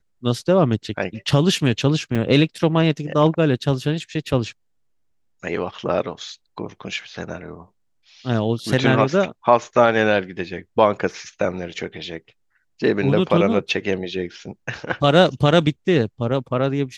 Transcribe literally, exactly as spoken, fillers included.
Nasıl devam edecek? Ay, Çalışmıyor, çalışmıyor. Elektromanyetik dalgayla çalışan hiçbir şey çalışmıyor. eyvahlar olsun. Korkunç bir senaryo bu. Yani o Bütün hast senaryoda hastaneler gidecek. Banka sistemleri çökecek. Cebinde unut paranı unut. çekemeyeceksin. Para para bitti. Para para diye bir